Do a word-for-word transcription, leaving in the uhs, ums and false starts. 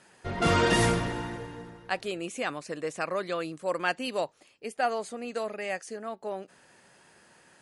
Aquí iniciamos el desarrollo informativo. Estados Unidos reaccionó con